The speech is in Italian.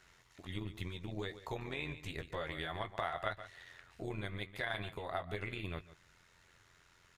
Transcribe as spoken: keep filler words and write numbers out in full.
gli ultimi due commenti e poi arriviamo al Papa. Un meccanico a Berlino